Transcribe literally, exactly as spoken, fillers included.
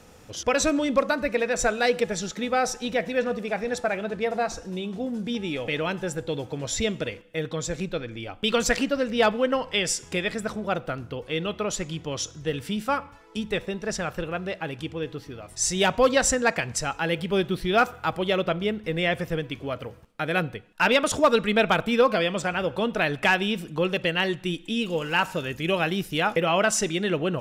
Por eso es muy importante que le des al like, que te suscribas y que actives notificaciones para que no te pierdas ningún vídeo. Pero antes de todo, como siempre, el consejito del día. Mi consejito del día bueno es que dejes de jugar tanto en otros equipos del FIFA y te centres en hacer grande al equipo de tu ciudad. Si apoyas en la cancha al equipo de tu ciudad, apóyalo también en E A F C veinticuatro. Adelante. Habíamos jugado el primer partido, que habíamos ganado contra el Cádiz, gol de penalti y golazo de Tiro Galicia, pero ahora se viene lo bueno.